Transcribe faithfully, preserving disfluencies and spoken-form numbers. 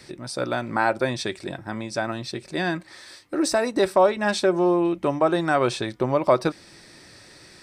مثلا مردا این شکلی هن، همین زنا این شکلی هن، رو سری دفاعی نشه و دنبال این نباشه، دنبال قاتل